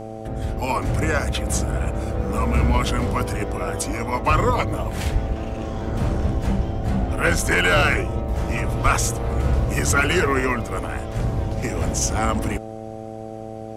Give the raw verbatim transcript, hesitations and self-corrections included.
Он прячется, но мы можем потрепать его баронов. Разделяй и властвуй, изолируй Ультрона, и он сам при...